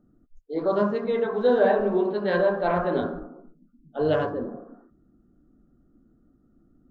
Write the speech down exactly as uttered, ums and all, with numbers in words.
এই কথা থেকে এটা বোঝা যায় উনি বলতেছে হেদায়েত কার হাতে না, আল্লাহর হাতে না।